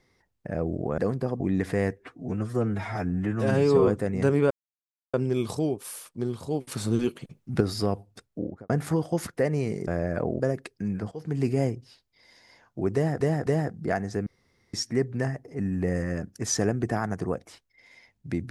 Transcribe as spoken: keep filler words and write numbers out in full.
او لو انت غاب واللي فات ونفضل نحلله من زوايا ايوه، ده تانية. بيبقى من الخوف، من الخوف يا صديقي. بالظبط. وكمان في خوف تاني، آه، وبالك ان الخوف من اللي جاي. وده ده ده يعني زي ما بيسلبنا ال- السلام بتاعنا دلوقتي.